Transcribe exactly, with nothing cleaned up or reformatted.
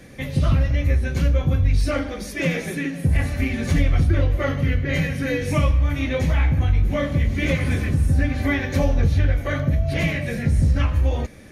And trying niggas to live with these circumstances. S P the same, I still working business. Broke money to rock money, working business. Niggas ran and told us should have birthed the Kansas. It's not full.